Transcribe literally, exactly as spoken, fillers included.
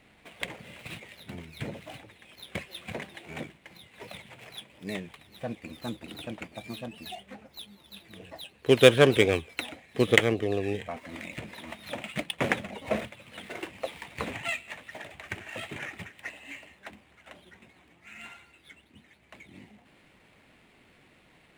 Nen, samping, samping, samping, pas no samping. Putar samping am, putar samping lumnya.